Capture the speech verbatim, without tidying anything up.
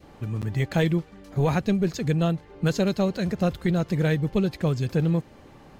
ልምምድ የካይዱ ህወሓትን ብልጽግናን መሰረታዊ ጠንቅታት ኩናት ትግራይ በፖለቲካው ዘተንሙ